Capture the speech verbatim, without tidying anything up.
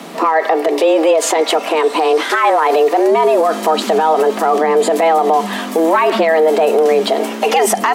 part of the Be the Essential campaign, highlighting the many workforce development programs available right here in the Dayton region. Because I